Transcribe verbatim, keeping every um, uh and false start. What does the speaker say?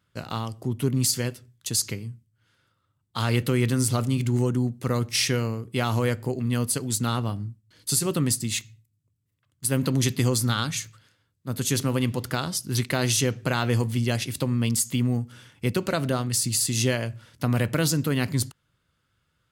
a kulturní svět český. A je to jeden z hlavních důvodů, proč já ho jako umělce uznávám. Co si o tom myslíš? Vzhledem tomu, že ty ho znáš, natočili jsme o něm podcast, říkáš, že právě ho vidíš i v tom mainstreamu. Je to pravda? Myslíš si, že tam reprezentuje nějakým způsobem?